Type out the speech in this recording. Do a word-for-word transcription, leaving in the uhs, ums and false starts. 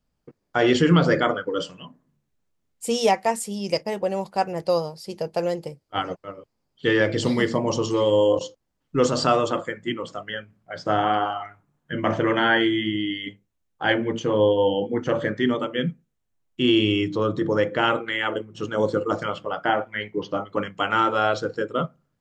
Ahí sois más de carne por eso, ¿no? Sí, acá sí, de acá le ponemos carne a todo, sí, totalmente. Claro, claro. Sí, aquí son muy famosos los, los asados argentinos también. Está, en Barcelona hay, hay mucho, mucho argentino también y todo el tipo de carne, abre muchos negocios relacionados con la carne, incluso también con empanadas, etcétera.